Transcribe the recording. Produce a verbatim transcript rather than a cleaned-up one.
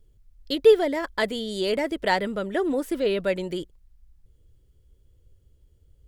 ఇటీవల, అది ఈ ఏడాది ప్రారంభంలో మూసివేయబడింది.